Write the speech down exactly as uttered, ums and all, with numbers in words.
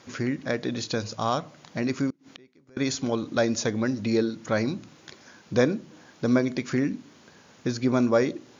field at a distance r, and if you take a very small line segment dl prime, then the magnetic field is given by